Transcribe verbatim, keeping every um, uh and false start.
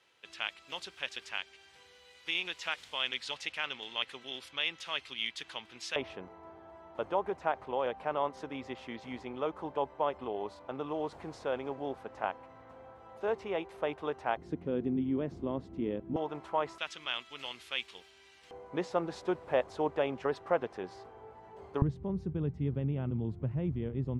Attack, not a pet attack. Being attacked by an exotic animal like a wolf may entitle you to compensation. A dog attack lawyer can answer these issues using local dog bite laws, and the laws concerning a wolf attack. thirty-eight fatal attacks occurred in the U S last year, more than twice that amount were non-fatal. Misunderstood pets or dangerous predators. The responsibility of any animal's behavior is on